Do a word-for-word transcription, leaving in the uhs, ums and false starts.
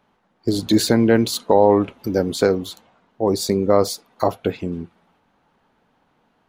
His descendants called themselves Oisingas after him.